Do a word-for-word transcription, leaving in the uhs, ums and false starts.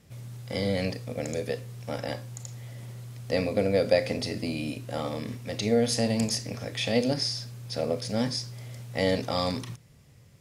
and we're going to move it like that. Then we're going to go back into the um, material settings and click shadeless, so it looks nice. And um,